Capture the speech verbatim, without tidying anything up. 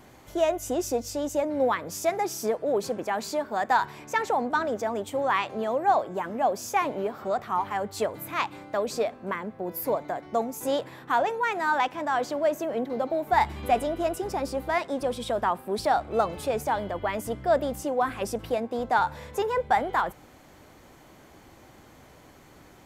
天其实吃一些暖身的食物是比较适合的，像是我们帮你整理出来，牛肉、羊肉、鳝鱼、核桃还有韭菜都是蛮不错的东西。好，另外呢，来看到的是卫星云图的部分，在今天清晨时分，依旧是受到辐射冷却效应的关系，各地气温还是偏低的。今天本岛